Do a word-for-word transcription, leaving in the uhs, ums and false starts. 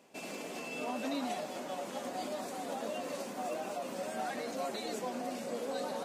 company ने